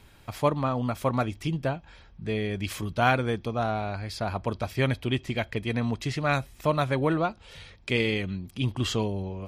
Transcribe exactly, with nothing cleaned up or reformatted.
forma, una forma distinta de disfrutar de todas esas aportaciones turísticas que tienen muchísimas zonas de Huelva, que incluso